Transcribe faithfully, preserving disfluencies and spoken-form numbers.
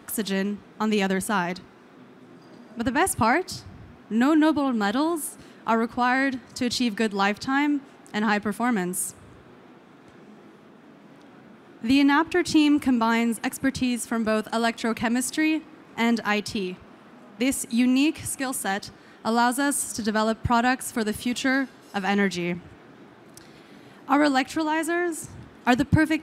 oxygen on the other side. But the best part, no noble metals are required to achieve good lifetime and high performance. The Enapter team combines expertise from both electrochemistry and I T. This unique skill set allows us to develop products for the future of energy. Our electrolyzers are the perfect